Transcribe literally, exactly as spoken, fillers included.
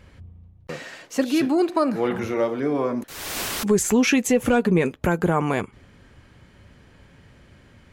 Сергей Бунтман. Ольга Журавлева. Вы слушаете фрагмент программы.